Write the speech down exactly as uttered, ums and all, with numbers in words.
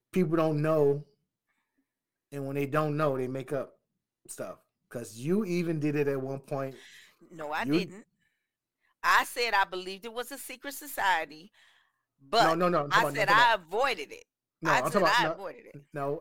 people don't know, and when they don't know, they make up stuff. Because you even did it at one point. No, I you, didn't. I said I believed it was a secret society, but no, no, no. I said I avoided it. No, I I'm said about, I no, avoided it. No,